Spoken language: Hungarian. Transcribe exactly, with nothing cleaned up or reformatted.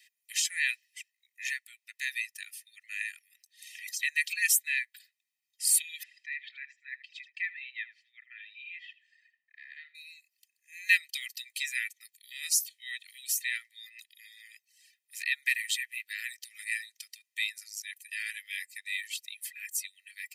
a saját zsebükbe bevétel formájában. Ennek lesznek soft és lesznek kicsit keményebb formái is. Nem tartom kizártnak azt, hogy Ausztriában az emberek zsebébe állítólag eljuttatott pénz az azért egy áremelkedést, infláció növekedést